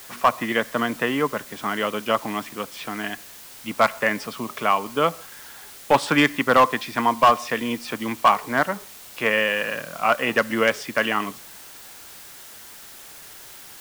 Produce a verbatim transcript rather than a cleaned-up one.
fatti direttamente io perché sono arrivato già con una situazione di partenza sul cloud. Posso dirti però che ci siamo avvalsi all'inizio di un partner che è A W S italiano.